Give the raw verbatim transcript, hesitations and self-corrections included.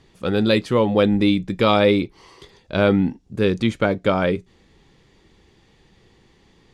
And then later on, when the, the guy, um, the douchebag guy,